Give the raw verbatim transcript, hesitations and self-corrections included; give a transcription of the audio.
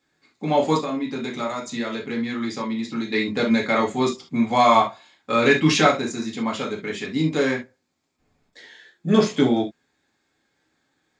Cum au fost anumite declarații ale premierului sau ministrului de interne care au fost cumva retușate, să zicem așa, de președinte? Nu știu.